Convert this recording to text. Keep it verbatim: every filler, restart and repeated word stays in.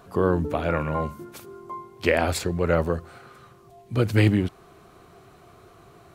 or I don't know, gas or whatever. But the baby was